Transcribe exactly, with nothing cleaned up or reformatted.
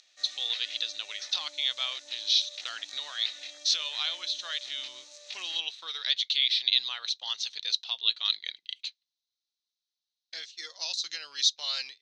full of it. He doesn't know what he's talking about. He just start ignoring. So I always try to put a little further education in my response if it is public on Gonna Geek. If you're also going to respond